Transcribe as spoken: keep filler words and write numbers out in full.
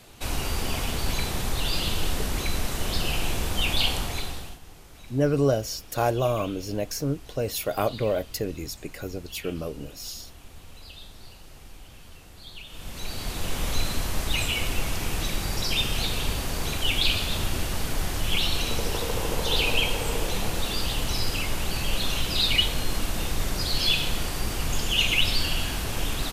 Nevertheless, Tai Lam is an excellent place for outdoor activities because of its remoteness.